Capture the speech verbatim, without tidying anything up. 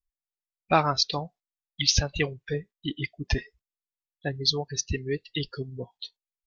Par instants, il s'interrompait et écoutait. La maison restait muette et comme morte.